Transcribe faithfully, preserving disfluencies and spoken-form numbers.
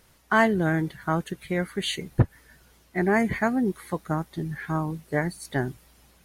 I learned how to care for sheep, and I haven't forgotten how that's done.